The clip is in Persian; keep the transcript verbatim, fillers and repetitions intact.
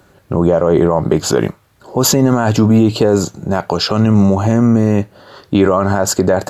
نوگرای ایران بگذاریم. حسین محجوبی یکی از نقاشان مهم ایران هست که در